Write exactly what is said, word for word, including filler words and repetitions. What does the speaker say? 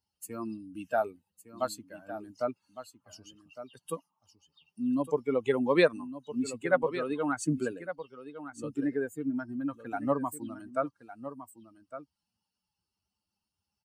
vital, básica, elemental, básica a sus hijos. Esto no porque lo quiera un gobierno, no porque ni siquiera porque lo diga una simple ley. Lo tiene que decir ni más ni menos que la norma fundamental, que la norma fundamental